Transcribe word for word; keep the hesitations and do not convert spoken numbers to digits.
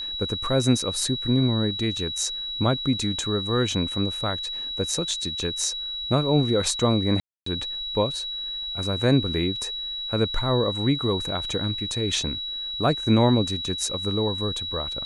that the presence of supernumerary digits might be due to reversion from the fact that such digits not only are strongly inherited, but, as I then believed, had the power of regrowth after amputation, like the normal digits of the lower vertebrata.